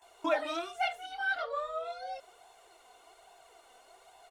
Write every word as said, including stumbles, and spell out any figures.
ห่วยมึงเซ็กซี่มากอะมึง